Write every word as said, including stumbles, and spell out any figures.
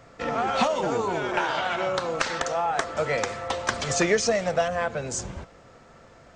Ho! Oh. Okay, so you're saying that that happens